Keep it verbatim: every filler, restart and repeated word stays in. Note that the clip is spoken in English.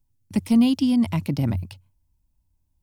The Canadian Academic.